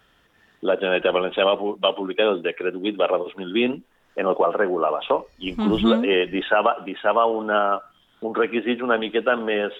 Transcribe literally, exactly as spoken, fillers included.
la Generalitat Valenciana va, va publicar el decret vuit barra dos mil vint, en el qual regulava això. I inclús uh-huh. eh, deixava, deixava una, uns requisits una miqueta més,